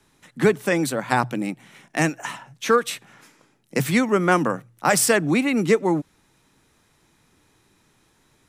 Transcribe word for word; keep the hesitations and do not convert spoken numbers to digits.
Good things are happening. And church, if you remember, I said we didn't get where